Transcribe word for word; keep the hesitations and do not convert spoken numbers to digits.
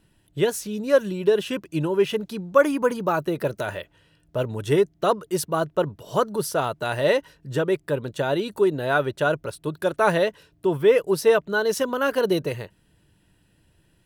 यह senior leadership innovation की बड़ी बड़ी बातें करता है पर मुझे तब इस बात पर बहुत गुस्सा आता है जब एक कर्मचारी कोई नया विचार प्रस्तुत करता है तो वे उसे अपनाने से मना कर देते हैं।